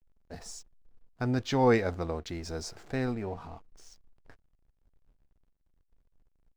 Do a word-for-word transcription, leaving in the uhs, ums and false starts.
this. And the joy of the Lord Jesus fill your hearts.